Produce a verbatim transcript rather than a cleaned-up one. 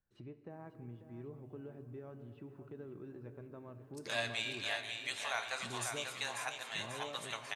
السي في بتاعك مش بيروح وكل واحد بيقعد يشوفه كده ويقول اذا كان ده مرفوض او آه بي مقبول. يعني بيدخل على كذا تصنيف بالظبط. كده لحد ما ما يتحط هو في لوحة